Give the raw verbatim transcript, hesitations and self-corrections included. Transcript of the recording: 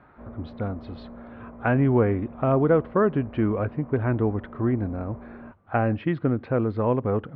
circumstances. Anyway, uh, without further ado, I think we'll hand over to Karina now, and she's going to tell us all about